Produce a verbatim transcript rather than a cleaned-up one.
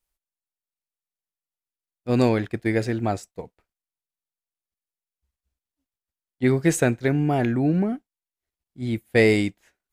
No, no, el que tú digas el más top. Yo digo que está entre Maluma y Fate.